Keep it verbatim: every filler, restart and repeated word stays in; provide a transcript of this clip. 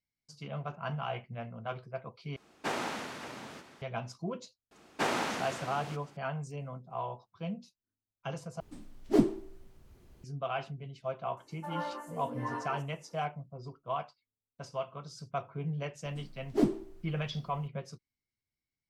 dir irgendwas aneignen. Und da habe ich gesagt, okay, ja, ganz gut. Das heißt Radio, Fernsehen und auch Print. Alles das. In diesen Bereichen bin ich heute auch tätig, auch in den sozialen Netzwerken, versuche dort das Wort Gottes zu verkünden letztendlich, denn viele Menschen kommen nicht mehr zu